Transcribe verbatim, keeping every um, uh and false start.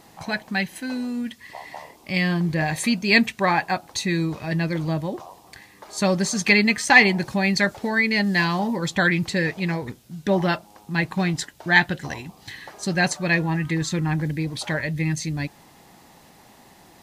collect my food and uh, feed the Entbrat up to another level. So this is getting exciting. The coins are pouring in now, or starting to, you know, build up my coins rapidly. So that's what I want to do. So now I'm going to be able to start advancing my